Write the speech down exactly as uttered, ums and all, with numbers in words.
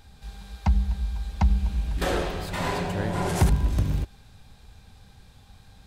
Just concentrate.